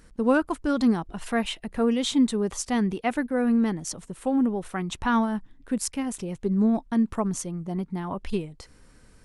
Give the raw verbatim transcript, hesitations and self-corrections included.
The work of building up afresh a coalition to withstand the ever-growing menace of the formidable French power could scarcely have been more unpromising than it now appeared.